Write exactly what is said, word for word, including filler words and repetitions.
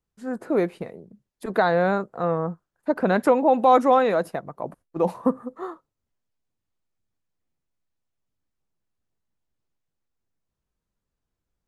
是特别便宜，就感觉嗯，它可能真空包装也要钱吧，搞不懂。